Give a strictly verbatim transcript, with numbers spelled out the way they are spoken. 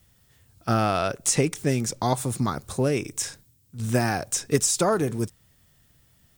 uh, take things off of my plate that it started with